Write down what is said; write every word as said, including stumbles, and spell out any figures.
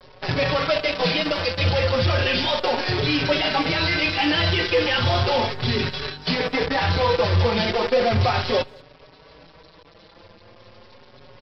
Mejor vete corriendo que tengo el control remoto y voy a cambiarle de canal y es que me agoto. Sí, sí es que te agoto, con algo te da en paso.